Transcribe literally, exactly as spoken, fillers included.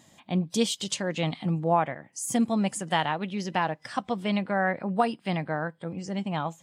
and dish detergent and water. Simple mix of that. I would use about a cup of vinegar, white vinegar. Don't use anything else.